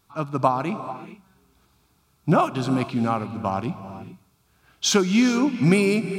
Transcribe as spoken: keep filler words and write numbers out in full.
of the body? No, it doesn't make you not of the body. So you, me,